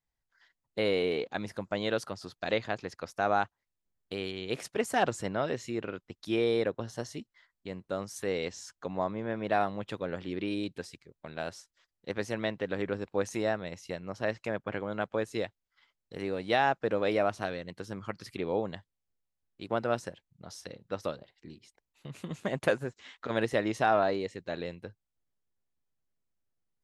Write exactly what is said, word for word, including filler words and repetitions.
Eh, a mis compañeros con sus parejas les costaba eh, expresarse, ¿no? Decir te quiero, cosas así. Y entonces, como a mí me miraban mucho con los libritos y que con las, especialmente los libros de poesía, me decían, ¿no sabes qué? ¿Me puedes recomendar una poesía? Les digo, ya, pero ella vas a ver, entonces mejor te escribo una. ¿Y cuánto va a ser? No sé, dos dólares, listo. Entonces comercializaba ahí ese talento.